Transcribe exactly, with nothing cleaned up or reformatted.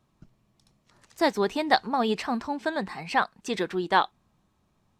在昨天的贸易畅通分论坛上，记者注意到，